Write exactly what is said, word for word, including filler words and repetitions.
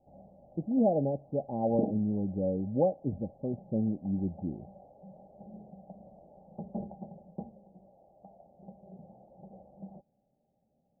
If you had an extra hour in your day, what is the first thing that you would do?